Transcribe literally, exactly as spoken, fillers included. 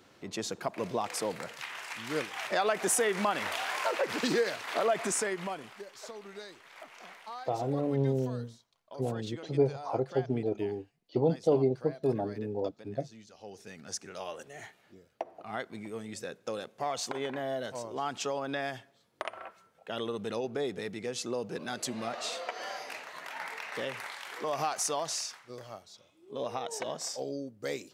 It's just a couple of blocks over. Really? Hey, I like to save money. I like to, yeah. I like to save money. Yeah, so do they. All right, so what do we do first? 그냥 유튜브에서 가르쳐준 대로 기본적인 소스를 만드는 것 같은데. Use the whole thing. Let's get it all in there. Yeah. All right, we're gonna use that. Throw that parsley in there. That's cilantro in there. Got a little bit of Old Bay, baby. Just a little bit, not too much. Okay. A little hot sauce. A little hot sauce. A little hot sauce. Old Bay.